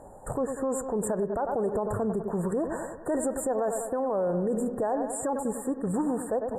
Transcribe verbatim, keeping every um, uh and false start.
Autre chose qu'on ne savait pas, qu'on est en train de découvrir, quelles observations euh, médicales, scientifiques vous vous faites